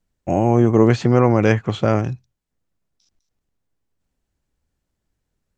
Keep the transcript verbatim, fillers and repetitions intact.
Oh, yo creo que sí me lo merezco, ¿sabes?